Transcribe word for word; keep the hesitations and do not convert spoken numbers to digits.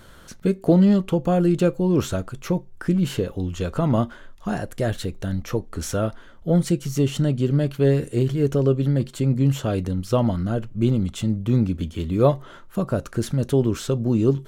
Ve konuyu toparlayacak olursak çok klişe olacak ama hayat gerçekten çok kısa. on sekiz yaşına girmek ve ehliyet alabilmek için gün saydığım zamanlar benim için dün gibi geliyor. Fakat kısmet olursa bu yıl